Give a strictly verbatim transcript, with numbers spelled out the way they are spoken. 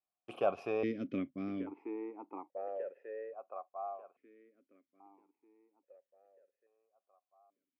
quedarse atrapado. Quedarse atrapado. Quedarse atrapado. Quedarse atrapado. Quedarse atrapado.